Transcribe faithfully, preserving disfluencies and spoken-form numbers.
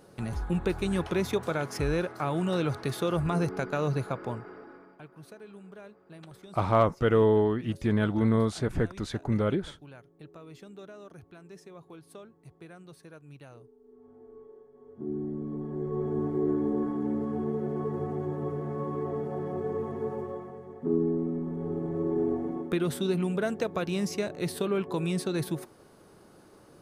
Un pequeño precio para acceder a uno de los tesoros más destacados de Japón. Al cruzar el umbral, la emoción... Ajá, pero ¿y tiene algunos efectos secundarios? El pabellón dorado resplandece bajo el sol, esperando ser admirado. Pero su deslumbrante apariencia es solo el comienzo de su...